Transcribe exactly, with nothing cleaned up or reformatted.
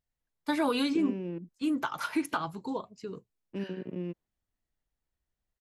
但是我又硬嗯硬打他又打不过，就嗯，